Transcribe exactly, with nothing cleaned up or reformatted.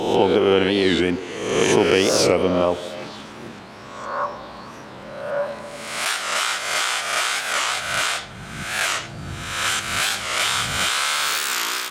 plug that we're going to be using, which will be seven mil.